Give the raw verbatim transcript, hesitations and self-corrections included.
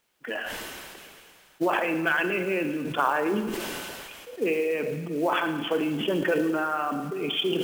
waxay macnaheedu tahay waxaan fariisan karnaa